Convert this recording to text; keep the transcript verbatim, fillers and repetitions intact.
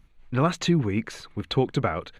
In the last two weeks, we've talked about